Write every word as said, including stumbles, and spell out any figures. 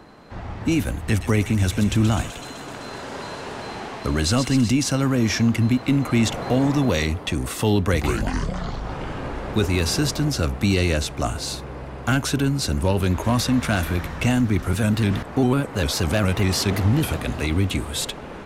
even if braking has been too light. The resulting deceleration can be increased all the way to full braking. With the assistance of B A S Plus, accidents involving crossing traffic can be prevented or their severity significantly reduced.